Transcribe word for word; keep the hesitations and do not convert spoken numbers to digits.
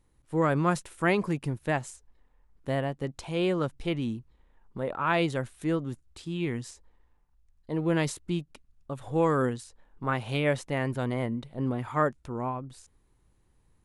For I must frankly confess that at the tale of pity my eyes are filled with tears, and when I speak of horrors my hair stands on end and my heart throbs.